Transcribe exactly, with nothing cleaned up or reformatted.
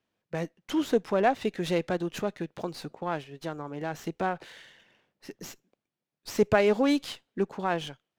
Bah, tout ce poids-là fait que j'avais pas d'autre choix que de prendre ce courage, de dire: «Non mais là, c'est pas c'est c'est c'est pas héroïque le courage».